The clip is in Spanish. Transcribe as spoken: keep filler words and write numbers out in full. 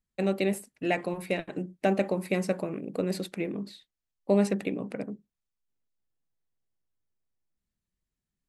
no tienes la confia- tanta confianza con, con esos primos, con ese primo, perdón.